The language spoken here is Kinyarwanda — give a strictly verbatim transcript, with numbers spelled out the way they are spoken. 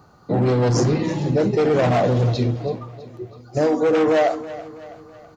ubuyobozi kudatererana urubyiruko nubwo ruba